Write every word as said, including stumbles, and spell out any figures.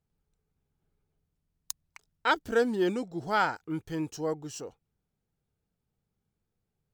Aprɛ mmienu gu hɔ a mpentoa gu so.